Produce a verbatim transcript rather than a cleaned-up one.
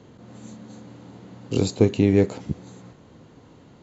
жестокий век